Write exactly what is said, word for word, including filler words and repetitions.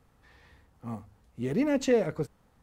Jer inače, ako